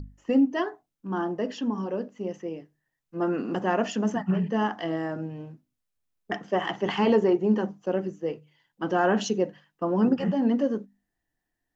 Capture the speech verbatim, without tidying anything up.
بس انت ما عندكش مهارات سياسية. ما, ما تعرفش مثلا ان انت آم، في في الحالة زي دي انت هتتصرف ازاي، ما تعرفش كده. فمهم جدا ان انت